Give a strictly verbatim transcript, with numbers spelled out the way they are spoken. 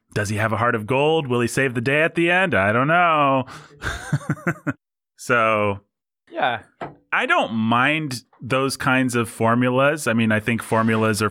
Does he have a heart of gold? Will he save the day at the end? I don't know. So, yeah, I don't mind those kinds of formulas. I mean, I think formulas are